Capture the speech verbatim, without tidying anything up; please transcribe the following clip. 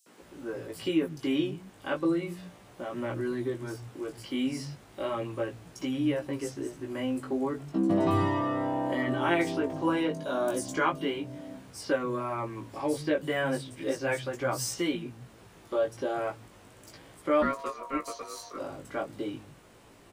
the key of D, I believe. I'm not really good with, with keys, um, but D, I think, is, is the main chord. And I actually play it, uh, it's drop D, so um, a whole step down is, is actually drop C, but uh, for all, uh, drop D.